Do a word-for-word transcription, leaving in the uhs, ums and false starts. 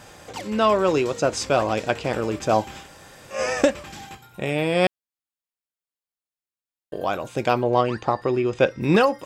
No, really, what's that spell? I, I can't really tell. And... oh, I don't think I'm aligned properly with it. Nope,